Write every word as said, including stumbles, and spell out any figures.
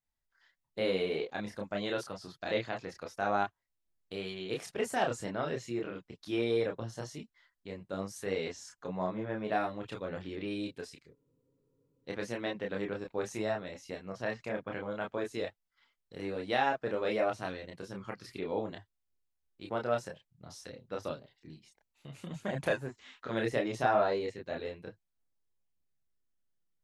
Eh, a mis compañeros con sus parejas les costaba eh, expresarse, ¿no? Decir te quiero, cosas así. Y entonces, como a mí me miraban mucho con los libritos y que, especialmente los libros de poesía, me decían, ¿no sabes qué? ¿Me puedes recomendar una poesía? Le digo, ya, pero ella vas a ver, entonces mejor te escribo una. ¿Y cuánto va a ser? No sé, dos dólares, listo. Entonces comercializaba ahí ese talento.